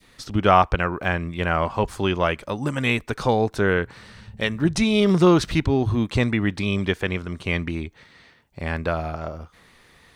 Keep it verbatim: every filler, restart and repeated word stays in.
boot up and and you know hopefully like eliminate the cult or and redeem those people who can be redeemed if any of them can be, and uh